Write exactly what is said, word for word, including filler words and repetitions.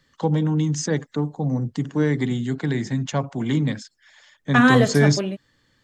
comen un insecto como un tipo de grillo que le dicen chapulines. Ah, los Entonces, chapulines.